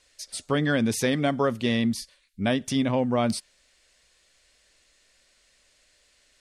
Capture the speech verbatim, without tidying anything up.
Springer in the same number of games, nineteen home runs.